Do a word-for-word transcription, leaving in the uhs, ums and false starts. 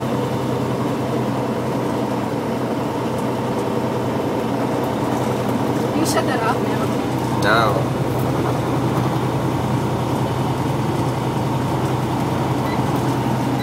You shut that off now. No.